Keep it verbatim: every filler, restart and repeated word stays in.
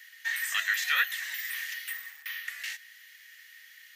Understood?